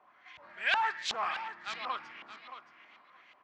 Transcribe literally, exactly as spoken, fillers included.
I'm not. I'm not.